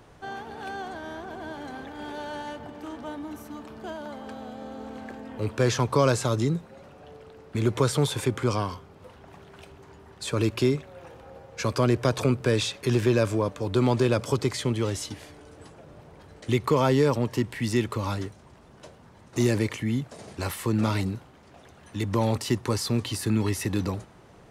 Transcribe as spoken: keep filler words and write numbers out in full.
On pêche encore la sardine, mais le poisson se fait plus rare. Sur les quais, j'entends les patrons de pêche élever la voix pour demander la protection du récif. Les corailleurs ont épuisé le corail. Et avec lui, la faune marine, les bancs entiers de poissons qui se nourrissaient dedans.